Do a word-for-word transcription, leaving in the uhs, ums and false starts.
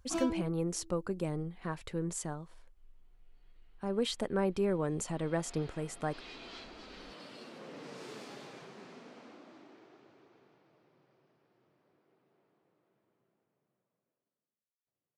His companion spoke again, half to himself. I wish that my dear ones had a resting place like...